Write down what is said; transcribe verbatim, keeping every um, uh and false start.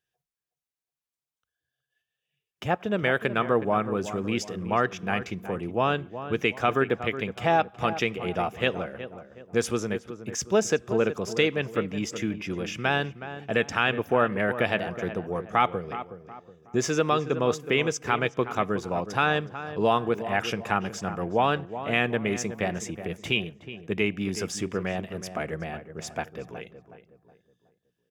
Captain America number one was released in March nineteen forty-one with a cover depicting Cap punching Adolf Hitler. This was an ex- explicit political statement from these two Jewish men at a time before America had entered the war properly. This is among the most famous comic book covers of all time, along with Action Comics number one and Amazing Fantasy fifteen, the debuts of Superman and Spider-Man, respectively.